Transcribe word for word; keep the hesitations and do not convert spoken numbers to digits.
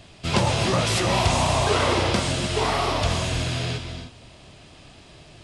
Oppression!